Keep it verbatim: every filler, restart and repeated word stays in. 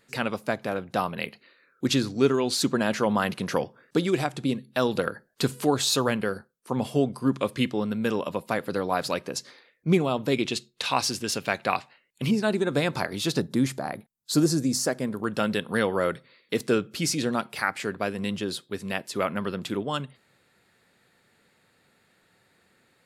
kind of effect out of dominate, which is literal supernatural mind control. But you would have to be an elder to force surrender from a whole group of people in the middle of a fight for their lives like this. Meanwhile, Vega just tosses this effect off. And he's not even a vampire, he's just a douchebag. So this is the second redundant railroad. If the P Cs are not captured by the ninjas with nets who outnumber them two to one,